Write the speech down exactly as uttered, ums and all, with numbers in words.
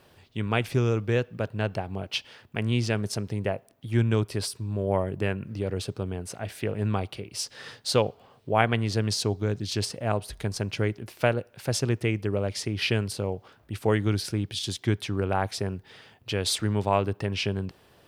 You might feel a little bit, but not that much. Magnesium is something that you notice more than the other supplements, I feel, in my case. So why magnesium is so good, it just helps to concentrate. It fa- facilitates the relaxation. So before you go to sleep, it's just good to relax and just remove all the tension. And